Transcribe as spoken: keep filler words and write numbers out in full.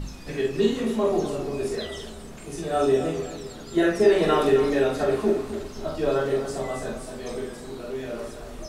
Är det ny information som publiceras? Det finns ingen anledning. Egentligen ingen anledning med en tradition att göra det på samma sätt som vi har blivit skolade att göra.